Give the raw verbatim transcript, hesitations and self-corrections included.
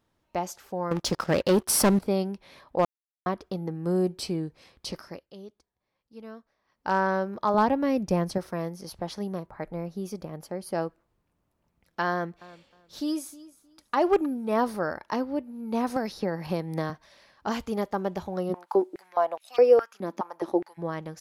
best form to create something, or not in the mood to to create, you know. Um, a lot of my dancer friends, especially my partner, he's a dancer, so um, he's, I would never, I would never hear him na, ah, tinatamad ako ngayon gumawa ng choreo, tinatamad ako gumawa ng